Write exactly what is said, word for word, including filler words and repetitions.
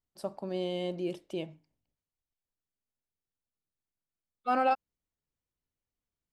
so come dirti. Ma non la-